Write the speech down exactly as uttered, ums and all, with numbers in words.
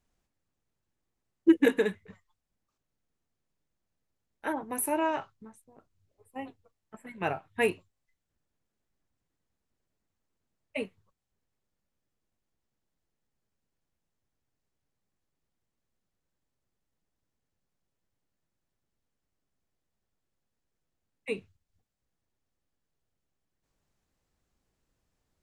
あ、マサラ、マサ、マサイ、マサイマラ。はい。はい。はい。